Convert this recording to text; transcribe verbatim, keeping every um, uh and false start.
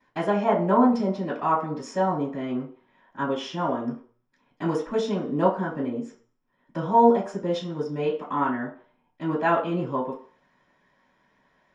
As I had no intention of offering to sell anything I was showing, and was pushing no companies, the whole exhibition was made for honor and without any hope of